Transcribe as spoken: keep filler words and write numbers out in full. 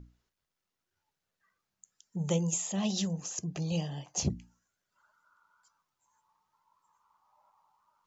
Да не союз, блядь.